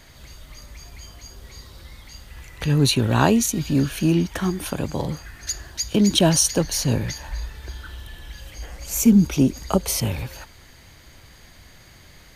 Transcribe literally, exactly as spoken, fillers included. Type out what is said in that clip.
Close your eyes if you feel comfortable and just observe. Simply observe.